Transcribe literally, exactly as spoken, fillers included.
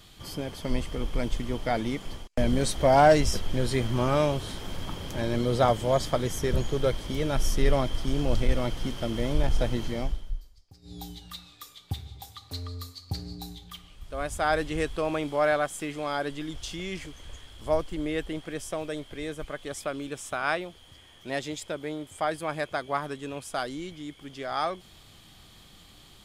Né, principalmente pelo plantio de eucalipto. É, meus pais, meus irmãos, é, né, meus avós faleceram tudo aqui, nasceram aqui, morreram aqui também nessa região. Então essa área de retoma, embora ela seja uma área de litígio, volta e meia tem pressão da empresa para que as famílias saiam. Né, a gente também faz uma retaguarda de não sair, de ir para o diálogo.